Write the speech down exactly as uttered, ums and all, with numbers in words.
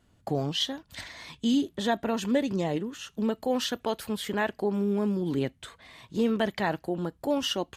concha, e já para os marinheiros uma concha pode funcionar como um amuleto, e embarcar com uma concha